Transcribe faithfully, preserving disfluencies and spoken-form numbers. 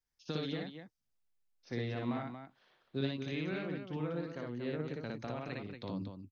historia se llama La increíble aventura del caballero que cantaba reggaetón.